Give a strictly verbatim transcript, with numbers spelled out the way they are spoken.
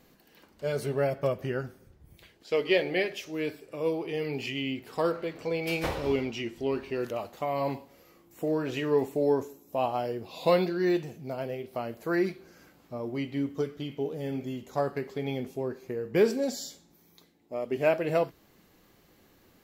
as we wrap up here. So again, Mitch with O M G Carpet Cleaning, O M G floor care dot com, four oh four, five hundred, nine eight five three. Uh, we do put people in the carpet cleaning and floor care business. Uh, be happy to help.